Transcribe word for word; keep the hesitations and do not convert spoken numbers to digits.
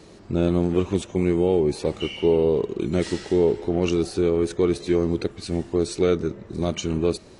na jednom vrhunskom nivou i svakako neko ko, ko može da se iskoristi ovim utakmicama koje slede, znači nam dosta.